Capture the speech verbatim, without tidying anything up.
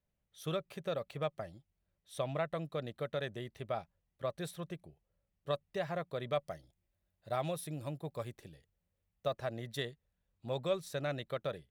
ସୁରକ୍ଷିତ ରଖିବା ପାଇଁ ସମ୍ରାଟଙ୍କ ନିକଟରେ ଦେଇଥିବା ପ୍ରତିଶ୍ରୁତିକୁ ପ୍ରତ୍ୟାହାର କରିବା ପାଇଁ ରାମସିଂହଙ୍କୁ କହିଥିଲେ ତଥା ନିଜେ ମୋଗଲ ସେନା ନିକଟରେ